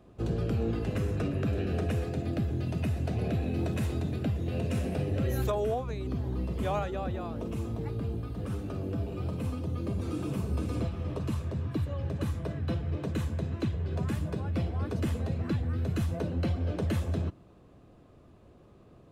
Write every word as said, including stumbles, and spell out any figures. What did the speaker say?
Sover vi in? Ja, ja, ja.